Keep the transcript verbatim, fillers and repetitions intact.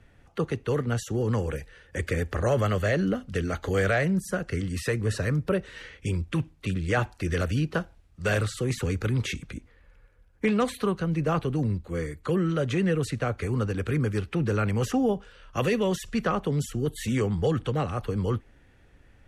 che torna a suo onore e che è prova novella della coerenza che egli segue sempre in tutti gli atti della vita verso i suoi principi. Il nostro candidato dunque, con la generosità che è una delle prime virtù dell'animo suo, aveva ospitato un suo zio molto malato e molto